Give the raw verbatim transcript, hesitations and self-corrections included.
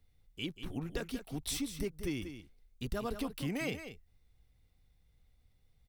এই ফুলটা কি কুৎসিত দেখতে! এটা আবার কেউ কেনে?